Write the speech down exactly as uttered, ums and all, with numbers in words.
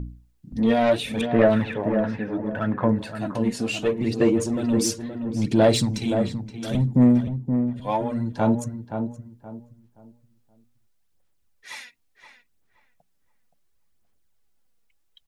Ja, ich verstehe auch nicht, warum das hier so gut ankommt. Fand ich so schrecklich. Da geht es immer nur um die gleichen Themen. Trinken, Frauen, tanzen, tanzen, tanzen, tanzen.